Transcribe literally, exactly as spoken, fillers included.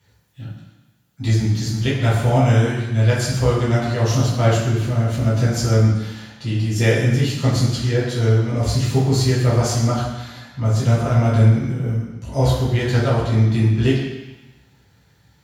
Ja. Diesen, diesen Blick nach vorne, in der letzten Folge nannte ich auch schon das Beispiel von, von einer Tänzerin, die, die sehr in sich konzentriert und äh, auf sich fokussiert war, was sie macht. Und als sie dann auf einmal dann äh, ausprobiert hat, auch den, den Blick